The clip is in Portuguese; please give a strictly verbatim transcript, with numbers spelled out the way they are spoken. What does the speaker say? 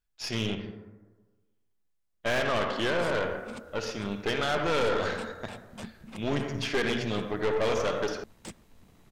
Sim. É, não, aqui é assim, não tem nada muito diferente não, porque eu falo assim, a pessoa